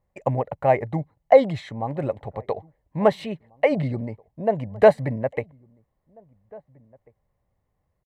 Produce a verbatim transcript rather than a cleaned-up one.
ꯑꯃꯣꯠ-ꯑꯀꯥꯏ ꯑꯗꯨ ꯑꯩꯒꯤ ꯁꯨꯃꯥꯡꯗ ꯂꯪꯊꯣꯛꯄ ꯇꯣꯛꯑꯣ꯫ ꯃꯁꯤ ꯑꯩꯒꯤ ꯌꯨꯝꯅꯤ, ꯅꯪꯒꯤ ꯗꯁꯠꯕꯤꯟ ꯅꯠꯇꯦ!